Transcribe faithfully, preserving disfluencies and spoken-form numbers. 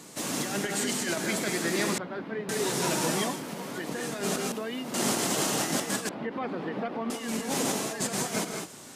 Ya no existe la pista que teníamos acá al frente, se la comió, se está levantando ahí. Entonces, ¿qué pasa? Se está comiendo toda esa parte